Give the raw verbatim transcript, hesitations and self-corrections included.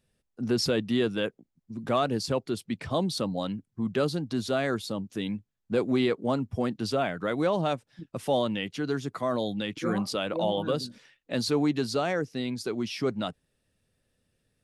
this idea that God has helped us become someone who doesn't desire something that we at one point desired, right? We all have a fallen nature. There's a carnal nature yeah. inside yeah. all of us. And so we desire things that we should not.